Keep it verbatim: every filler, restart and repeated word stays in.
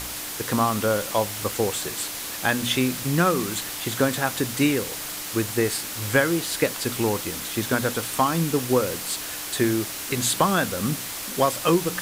the commander of the forces. And she knows she's going to have to deal with this very sceptical audience. She's going to have to find the words to inspire them whilst overcoming